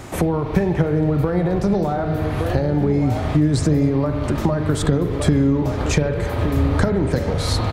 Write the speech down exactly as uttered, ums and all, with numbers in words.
For pin coating, we bring it into the lab and we use the electric microscope to check coating thickness.